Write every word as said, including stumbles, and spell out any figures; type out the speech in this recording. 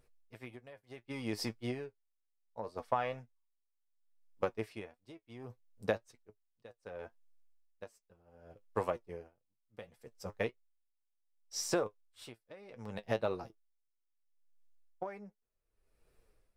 If you don't have G P U, use C P U, also fine. But if you have G P U, that's that's a that's the provide your benefits. Okay. So Shift A, I'm gonna add a light point.